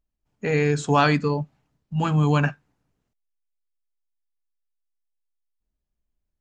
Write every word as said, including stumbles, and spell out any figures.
eh, su hábito, muy, muy buena.